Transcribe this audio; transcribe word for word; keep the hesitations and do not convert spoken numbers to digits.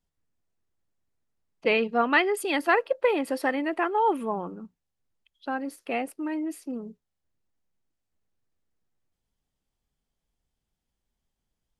Sei, vão, mas assim, a senhora que pensa, a senhora ainda tá novona. A senhora esquece, mas assim.